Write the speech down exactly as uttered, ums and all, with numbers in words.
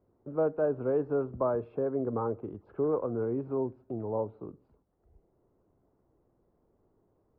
Advertise razors by shaving a monkey. It's cruel and results in lawsuits.